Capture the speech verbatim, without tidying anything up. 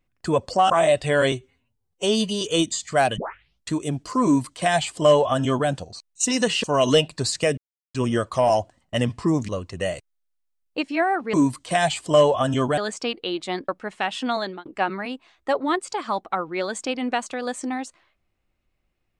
to apply proprietary eighty-eight strategy to improve cash flow on your rentals. See the show for a link to schedule your call and improve flow today. If you're a real cash flow on your real estate agent or professional in Montgomery that wants to help our real estate investor listeners,